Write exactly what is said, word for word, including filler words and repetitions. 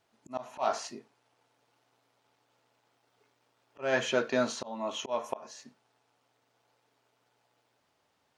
na face. Preste atenção na sua face.